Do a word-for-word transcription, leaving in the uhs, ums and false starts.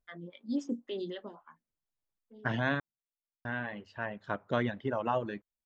อันนี้ยี่สิบปีหรือเปล่าคะใช่ไหมอ่าใช่ใช่ครับก็อย่างที่เราเล่าเลย